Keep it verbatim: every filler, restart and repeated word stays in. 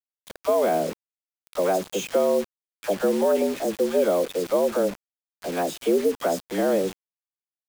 Boaz. So as to show that her mourning as a widow is over, and that she requests marriage.